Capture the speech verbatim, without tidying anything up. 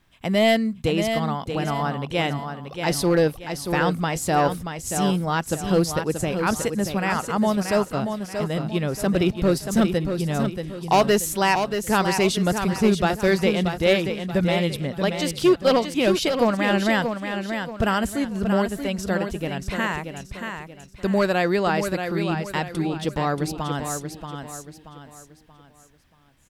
And then days and then gone on, days went on, and again, on, and again I sort of I sort found, of myself found myself seeing lots of posts that would say, "I'm sitting this one out. I'm on the sofa," and then you know somebody posted something. You know, all this slap conversation must conclude by Thursday end of day. The management, like just cute little you know shit going around and around. But honestly, the more the things started to get unpacked, the more that I realized the Kareem Abdul-Jabbar response.